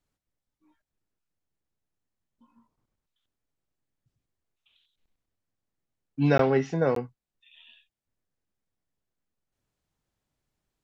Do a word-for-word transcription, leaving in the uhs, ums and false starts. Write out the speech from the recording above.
Não, esse não.